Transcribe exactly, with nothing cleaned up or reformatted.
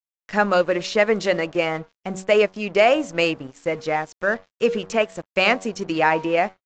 "Come over to Scheveningen again and stay a few days, maybe," said Jasper, "if he takes a fancy to the idea.